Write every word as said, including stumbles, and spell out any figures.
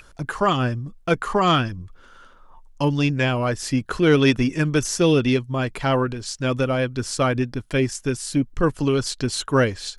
A crime, a crime. Only now I see clearly the imbecility of my cowardice, now that I have decided to face this superfluous disgrace.